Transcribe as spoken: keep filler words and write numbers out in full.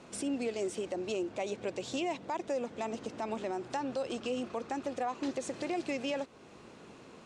sin violencia, y también calles protegidas es parte de los planes que estamos levantando y que es importante el trabajo intersectorial que hoy día los